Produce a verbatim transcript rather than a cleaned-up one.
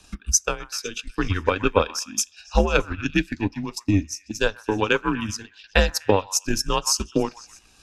and started searching for nearby devices. However, the difficulty with this is that for whatever reason, Xbox does not support